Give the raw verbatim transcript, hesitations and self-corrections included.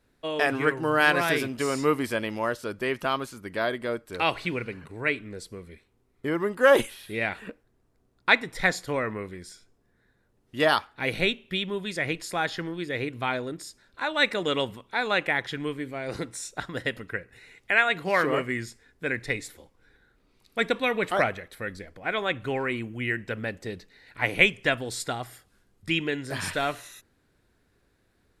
Oh, and Rick Moranis right. isn't doing movies anymore, so Dave Thomas is the guy to go to. Oh, he would have been great in this movie. He would have been great. Yeah. I detest horror movies. Yeah. I hate B movies. I hate slasher movies. I hate violence. I like a little, I like action movie violence. I'm a hypocrite. And I like horror sure. movies that are tasteful. Like the Blair Witch Project, I, for example. I don't like gory, weird, demented. I hate devil stuff, demons and stuff.